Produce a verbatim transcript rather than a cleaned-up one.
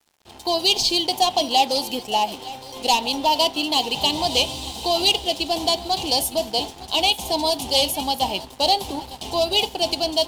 कोविडशिल्डचा पहिला डोस घेतला आहे. ग्रामीण भागातील नागरिकांमध्ये कोविड प्रतिबंधात्मक लसबद्दल अनेक समज गैरसमज आहेत, परंतु कोविड प्रतिबंधात्मक